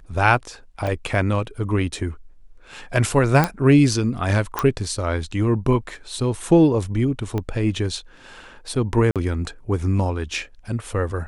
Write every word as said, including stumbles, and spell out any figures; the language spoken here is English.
That I cannot agree to. And for that reason I have criticized your book, so full of beautiful pages, so brilliant with knowledge and fervor.